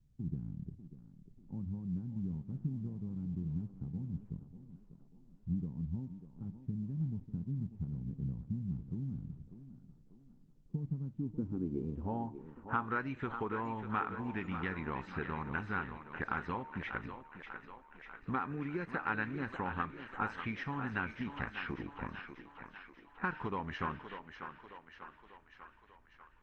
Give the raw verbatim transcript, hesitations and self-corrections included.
بودند. آنها نه لیاقت او را دارند و نه توانش را، زیرا آنها از شنیدن مستقیم کلام الهی محرومند. با توجه به همه اینها، هم ردیف خدا معبود دیگری را صدا نزن که عذاب می‌شوی. مأموریت علنیت را هم از خویشان نزدیکت شروع کن، هر کدامشان